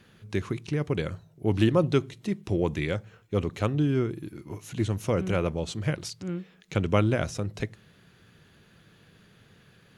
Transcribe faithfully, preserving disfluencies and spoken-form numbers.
är skickliga på det. Och blir man duktig på det, ja då kan du ju liksom företräda mm. vad som helst. Mm. Kan du bara läsa en text